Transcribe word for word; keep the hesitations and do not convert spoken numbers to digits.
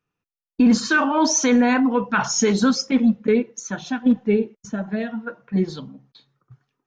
Ils seront célèbres par ses austérités, sa charité, sa verve plaisante.